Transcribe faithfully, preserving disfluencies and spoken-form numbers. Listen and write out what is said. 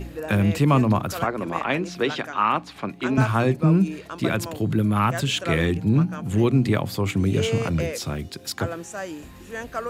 Ähm, Thema Nummer, als Frage Nummer eins. Welche Art von Inhalten, die als problematisch gelten, wurden dir auf Social Media schon angezeigt? Es gab